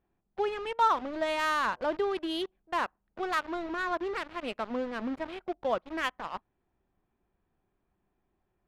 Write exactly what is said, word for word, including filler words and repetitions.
กูยังไม่บอกมึงเลยอ่ะแล้วดูดิแบบกูรักมึงมากแล้วพี่นัททำอย่างกับมึงอ่ะมึงจะให้กูโกรธพี่นัทเหรอ